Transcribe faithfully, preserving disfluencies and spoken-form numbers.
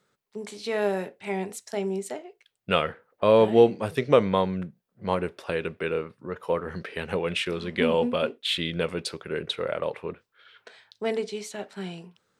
Did your parents play music? No. Oh, well, I No. think my mum might have played a bit of recorder and piano when she was a girl, but she never took it into her adulthood. When did you start playing?